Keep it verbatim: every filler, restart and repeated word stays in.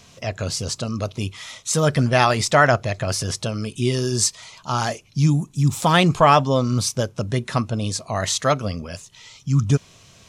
ecosystem, but the Silicon Valley startup ecosystem is uh, you you find problems that the big companies are struggling with. You do